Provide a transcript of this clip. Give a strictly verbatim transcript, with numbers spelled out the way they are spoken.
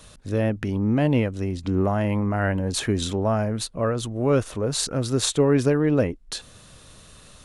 There be many of these lying mariners whose lives are as worthless as the stories they relate.